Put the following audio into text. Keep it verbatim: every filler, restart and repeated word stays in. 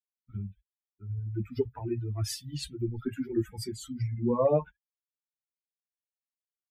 euh, de toujours parler de racisme, de montrer toujours le français de souche du doigt.